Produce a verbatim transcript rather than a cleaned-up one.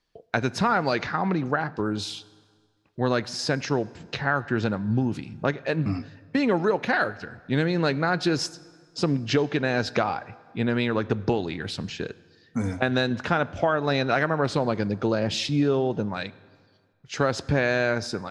at the time, like how many rappers were like central characters in a movie, like, and mm. being a real character, you know what I mean? Like not just some joking ass guy, you know what I mean? Or like the bully or some shit. Yeah. And then kind of parlaying, like I remember I saw him like in The Glass Shield and like Trespass and like